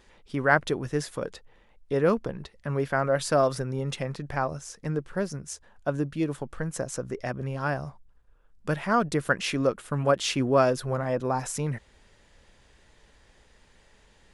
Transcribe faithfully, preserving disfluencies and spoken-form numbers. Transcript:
He rapped it with his foot. It opened, and we found ourselves in the enchanted palace, in the presence of the beautiful princess of the Ebony Isle. But how different she looked from what she was when I had last seen her.